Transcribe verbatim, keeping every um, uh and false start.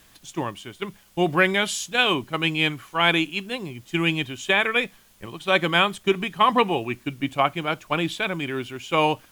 storm system will bring us snow coming in Friday evening and continuing into Saturday. It looks like amounts could be comparable. We could be talking about twenty centimeters or so